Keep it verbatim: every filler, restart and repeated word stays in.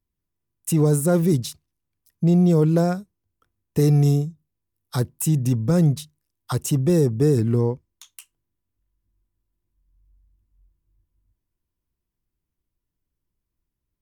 Tiwa Savage, Níníọlá, Tẹ́ni àti D'banj àti bẹ́ẹ̀ bẹ́ẹ̀ lọ.